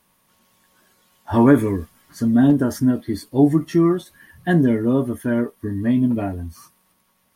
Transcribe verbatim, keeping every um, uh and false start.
However, Samantha snapped his overtures and their love affair remained in balance.